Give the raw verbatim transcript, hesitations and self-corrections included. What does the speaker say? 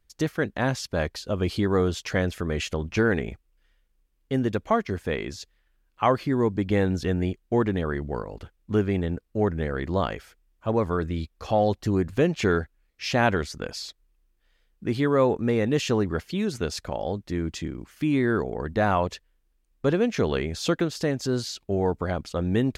different aspects of a hero's transformational journey. In the departure phase, our hero begins in the ordinary world, living an ordinary life. However, the call to adventure shatters this. The hero may initially refuse this call due to fear or doubt, but eventually circumstances or perhaps a mentor